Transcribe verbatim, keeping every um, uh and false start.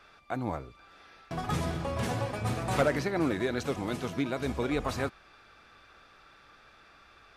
anual. Para que se hagan una idea, en estos momentos Bin Laden podría pasear